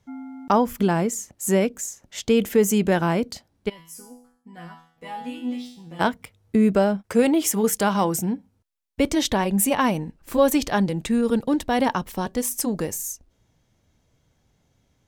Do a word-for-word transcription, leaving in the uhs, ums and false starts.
Auf Gleis sechs steht für Sie bereit der Zug nach Berlin-Lichtenberg über Königs Wusterhausen. Bitte steigen Sie ein. Vorsicht an den Türen und bei der Abfahrt des Zuges.